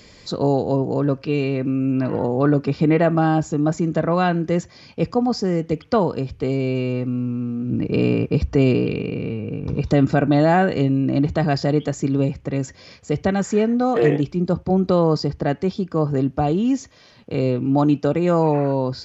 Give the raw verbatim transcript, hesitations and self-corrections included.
O, o, o, lo que, o, o lo que genera más, más interrogantes es cómo se detectó este, eh, este, esta enfermedad en, en estas gallaretas silvestres. Se están haciendo sí. en distintos puntos estratégicos del país eh, monitoreos